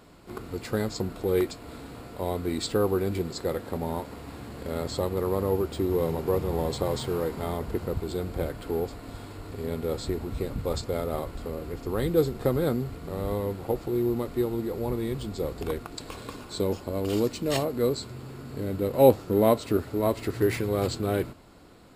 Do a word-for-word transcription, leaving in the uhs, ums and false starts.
the transom plate on the starboard engine that's got to come off. Uh, so I'm going to run over to uh, my brother-in-law's house here right now and pick up his impact tools and uh, see if we can't bust that out. Uh, if the rain doesn't come in, uh, hopefully we might be able to get one of the engines out today. So uh, we'll let you know how it goes. And uh, oh, the lobster, lobster fishing last night.